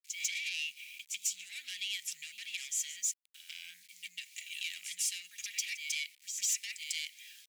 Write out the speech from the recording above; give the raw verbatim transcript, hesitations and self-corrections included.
day, it's your money, it's nobody else's, um, no, you know, and so protect it, respect it,